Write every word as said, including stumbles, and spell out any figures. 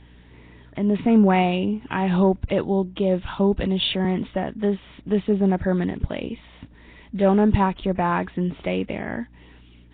In the same way, I hope it will give hope and assurance that this, this isn't a permanent place. Don't unpack your bags and stay there.